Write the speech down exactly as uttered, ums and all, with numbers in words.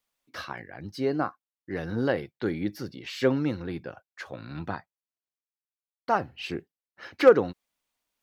坦然接纳人类对于自己生命力的崇拜。但是，这种